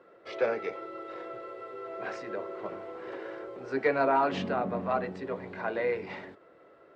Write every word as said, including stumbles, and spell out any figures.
Steige. Lass sie doch kommen. Unser Generalstab erwartet sie doch in Calais.